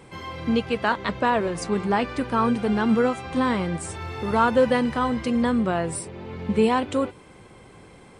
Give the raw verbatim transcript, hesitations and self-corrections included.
Nikita Apparels would like to count the number of clients, rather than counting numbers. They are total